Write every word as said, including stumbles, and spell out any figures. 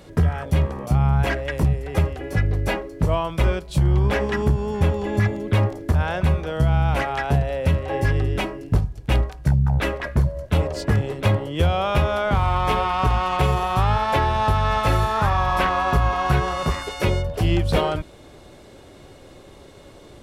Can you hide from the truth and the right? It's in your heart. Keeps on.